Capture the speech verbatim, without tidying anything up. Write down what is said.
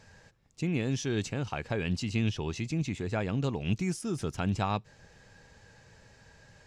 今年是前海开源基金首席经济学家杨德龙第四次参加